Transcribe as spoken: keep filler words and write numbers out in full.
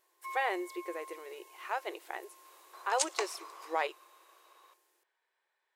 friends, because I didn't really have any friends, I would just write